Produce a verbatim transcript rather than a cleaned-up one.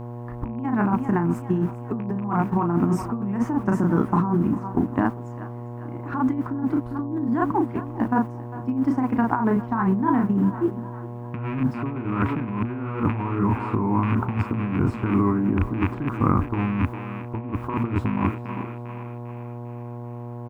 Medan att Zelensky under några förhållanden skulle sätta sig vid förhandlingsbordet hade ju kunnat uppstå nya konflikter, för att det är ju inte säkert att alla ukrainare vill det. Mm, så är det verkligen. Det har ju också amerikanska myndighetskällor gett uttryck för att de, de uppfattar det som att